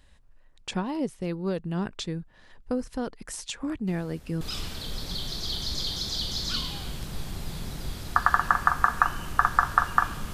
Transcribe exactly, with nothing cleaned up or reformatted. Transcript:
Try as they would not to, both felt extraordinarily guilty.